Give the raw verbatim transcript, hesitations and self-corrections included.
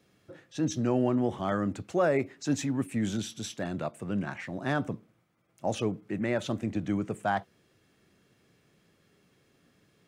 since no one will hire him to play since he refuses to stand up for the national anthem. Also, it may have something to do with the fact